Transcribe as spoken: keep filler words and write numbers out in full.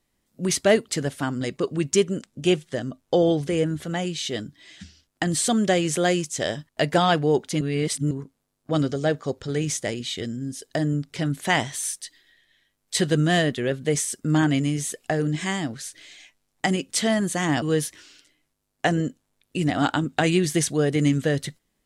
we spoke to the family, but we didn't give them all the information. And some days later, a guy walked into one of the local police stations and confessed to the murder of this man in his own house. And it turns out was, and, you know, I, I use this word in inverted